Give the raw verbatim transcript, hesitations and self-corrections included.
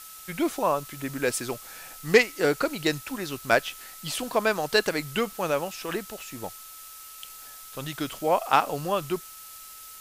deux fois hein, depuis le début de la saison. Mais euh, comme ils gagnent tous les autres matchs, ils sont quand même en tête avec deux points d'avance sur les poursuivants. Tandis que Troyes a au moins deux